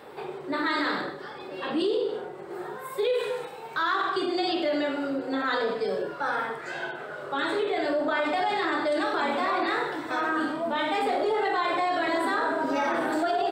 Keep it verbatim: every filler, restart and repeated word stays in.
नहाना, अभी सिर्फ आप कितने लीटर में नहा लेते हो? पाँच पाँच लीटर में। वो बाल्टा में नहाते हो ना, बाल्टा है ना? हाँ। बाल्टा से भी हमें बाल्टा है बड़ा सा,